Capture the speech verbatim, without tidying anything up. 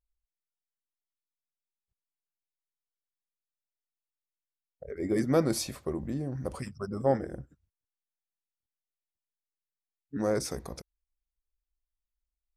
Il y avait Griezmann aussi, faut pas l'oublier, hein. Après, il jouait devant, mais... Ouais, c'est vrai, quand